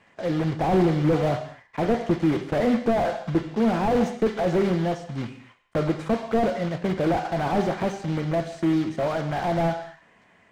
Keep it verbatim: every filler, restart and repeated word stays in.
اللي متعلم لغه، حاجات كتير، فانت بتكون عايز تبقى زي الناس دي، فبتفكر انك انت لا انا عايز احسن من نفسي، سواء ان انا